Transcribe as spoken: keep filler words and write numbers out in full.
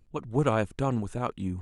What would I have done without you?